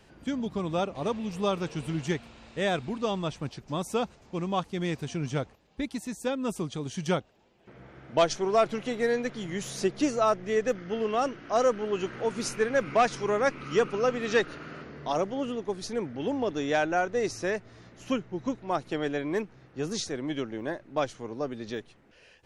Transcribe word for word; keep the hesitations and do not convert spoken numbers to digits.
Tüm bu konular arabulucularda çözülecek. Eğer burada anlaşma çıkmazsa konu mahkemeye taşınacak. Peki sistem nasıl çalışacak? Başvurular Türkiye genelindeki yüz sekiz adliyede bulunan arabuluculuk ofislerine başvurarak yapılabilecek. Arabuluculuk ofisinin bulunmadığı yerlerde ise sulh hukuk mahkemelerinin yazı işleri müdürlüğüne başvurulabilecek.